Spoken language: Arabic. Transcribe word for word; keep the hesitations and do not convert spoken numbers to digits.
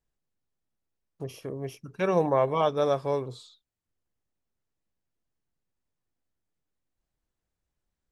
مش مش فاكرهم مع بعض انا خالص.